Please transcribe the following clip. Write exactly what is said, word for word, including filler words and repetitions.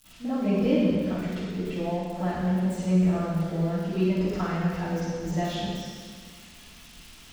No, they did, contradicted Joel, flatly and sitting down on the floor, giving it to time and ties and possessions.